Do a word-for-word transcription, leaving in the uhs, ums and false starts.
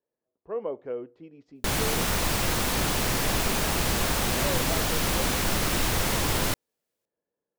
Promo code T D C.